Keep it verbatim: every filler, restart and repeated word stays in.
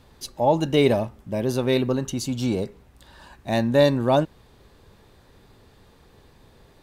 all the data that is available in T C G A and then run